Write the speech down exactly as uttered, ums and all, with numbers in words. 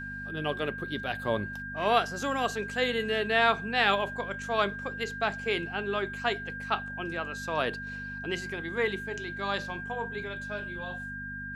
and then I'm going to put you back on. Alright, so it's all nice and clean in there now. Now I've got to try and put this back in and locate the cup on the other side. And this is going to be really fiddly, guys, so I'm probably going to turn you off